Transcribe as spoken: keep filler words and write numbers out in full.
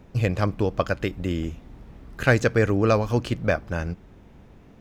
เห็นทำตัวปกติดีใครจะไปรู้แล้วว่าเขาคิดแบบนั้น